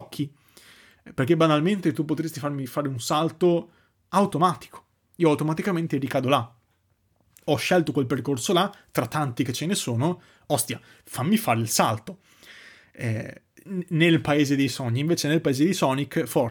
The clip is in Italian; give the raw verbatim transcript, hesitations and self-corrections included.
occhi, perché banalmente tu potresti farmi fare un salto automatico, io automaticamente ricado là. Ho scelto quel percorso là, tra tanti che ce ne sono, ostia, fammi fare il salto. Eh, nel paese dei sogni, invece nel paese di Sonic, forse